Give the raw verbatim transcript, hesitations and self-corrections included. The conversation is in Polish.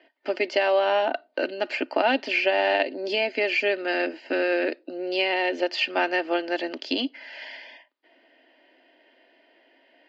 powiedziała na przykład, że nie wierzymy w niezatrzymane wolne rynki,